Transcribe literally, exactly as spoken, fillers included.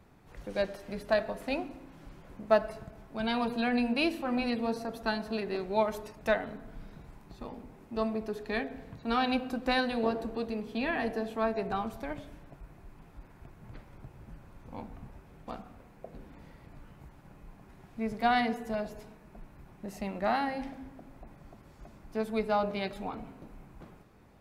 to get this type of thing. But when I was learning this, for me this was substantially the worst term. So don't be too scared. So now I need to tell you what to put in here. I just write it downstairs. Oh, well. This guy is just the same guy, just without the x one.